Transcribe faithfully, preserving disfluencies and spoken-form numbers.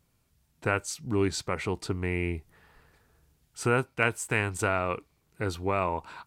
that's really special to me. So that, that stands out as well.